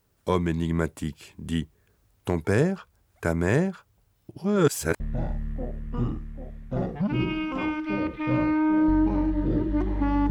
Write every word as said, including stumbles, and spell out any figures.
Homme énigmatique dit « Ton père? Ta mère? » Ouais, ça...